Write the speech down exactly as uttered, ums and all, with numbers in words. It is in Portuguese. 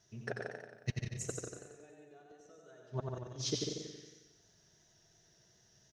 Essa vai me dar até saudade.